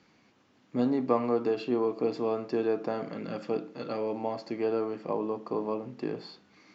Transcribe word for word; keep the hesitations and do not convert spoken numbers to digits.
many Bangladeshi workers volunteer their time and effort at our mosques together with our local volunteers